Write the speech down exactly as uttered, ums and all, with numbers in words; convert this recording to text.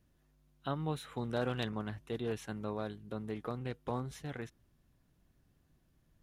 Ambos fundaron el monasterio de Sandoval, donde el conde Ponce residía.